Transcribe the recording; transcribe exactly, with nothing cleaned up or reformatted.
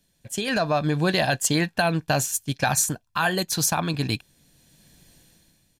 erzählt, aber mir wurde erzählt dann, dass die Klassen alle zusammengelegt